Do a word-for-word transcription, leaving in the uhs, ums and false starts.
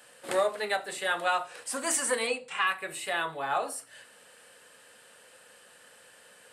We're opening up the ShamWow. So this is an eight pack of ShamWows.